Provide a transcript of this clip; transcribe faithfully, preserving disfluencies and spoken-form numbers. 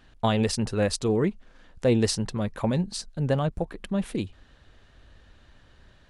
I listen to their story, they listen to my comments, and then I pocket my fee.